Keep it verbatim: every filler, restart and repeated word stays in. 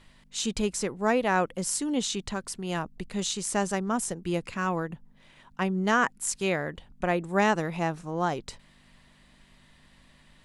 She takes it right out as soon as she tucks me up because she says I mustn't be a coward. I'm not scared, but I'd rather have the light.